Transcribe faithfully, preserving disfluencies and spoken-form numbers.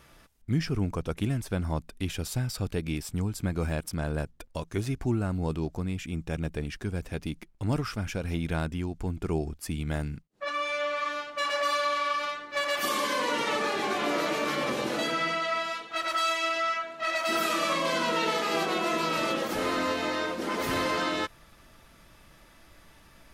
Műsorunkat a kilencvenhat és a száz hat egész nyolc megahertz mellett a középhullámú adókon és interneten is követhetik a marosvásárhelyi rádió pont ro címen.